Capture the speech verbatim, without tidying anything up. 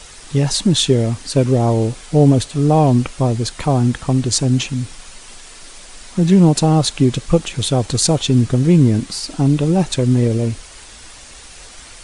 "Yes, monsieur," said Raoul, almost alarmed by this kind condescension. "I do not ask you to put yourself to such inconvenience, and a letter merely."